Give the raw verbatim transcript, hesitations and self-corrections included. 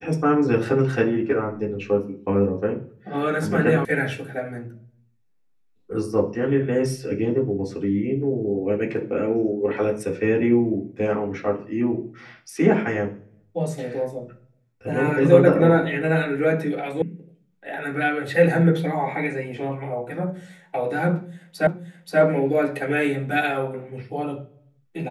تحس إنه عامل زي الخان الخليلي كده عندنا شوية في القاهرة، فاهم؟ اه، انا اسمع ان هي المكان فرش وكلام من ده. بالظبط، يعني الناس أجانب ومصريين وأماكن بقى ورحلات سفاري وبتاع ومش عارف إيه وسياحة يعني. وصلت وصلت. انا تمام، عايز اقول لك ان الغردقة. انا يعني انا أنا دلوقتي اظن، يعني انا بقى شايل هم بصراحه حاجه زي شرم او كده او دهب، بسبب بسبب موضوع الكماين بقى والمشوار